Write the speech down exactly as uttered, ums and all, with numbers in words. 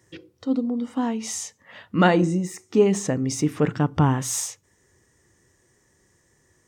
todo mundo faz, mas esqueça-me se for capaz.